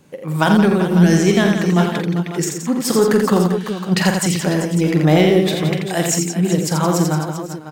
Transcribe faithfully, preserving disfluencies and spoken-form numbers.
Wanderung in Neuseeland gemacht und ist gut zurückgekommen und hat sich bei mir gemeldet, und als sie wieder zu Hause war,